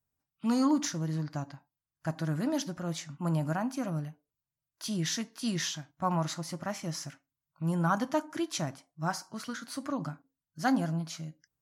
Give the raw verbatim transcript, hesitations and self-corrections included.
наилучшего результата, который вы, между прочим, мне гарантировали». «Тише, тише», – поморщился профессор. «Не надо так кричать, вас услышит супруга. Занервничает».